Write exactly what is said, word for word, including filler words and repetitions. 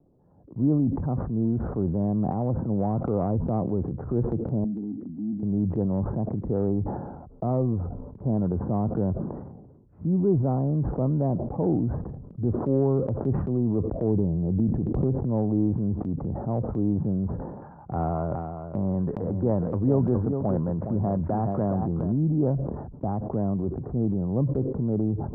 really tough news for them. Allison Walker, I thought, was a terrific candidate to be the new General Secretary of Canada Soccer. She resigned from that post before officially reporting uh, due to personal reasons, due to health reasons. Uh, and again, a real disappointment. She had background in the media, background with the Canadian Olympic Committee,